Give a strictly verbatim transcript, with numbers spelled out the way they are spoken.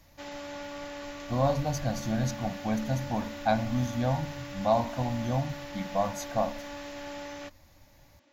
Todas las canciones compuestas por Angus Young, Malcolm Young y Bon Scott.